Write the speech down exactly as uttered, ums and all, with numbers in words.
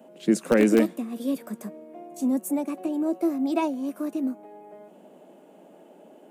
She's crazy.